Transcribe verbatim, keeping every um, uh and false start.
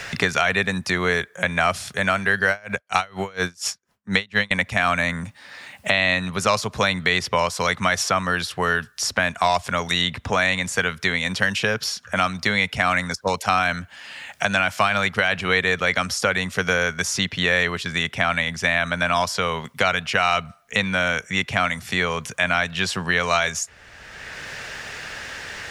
because I didn't do it enough in undergrad. I was majoring in accounting and was also playing baseball. So like my summers were spent off in a league playing instead of doing internships. And I'm doing accounting this whole time. And then I finally graduated. Like I'm studying for the the C P A, which is the accounting exam, and then also got a job in the, the accounting field. And I just realized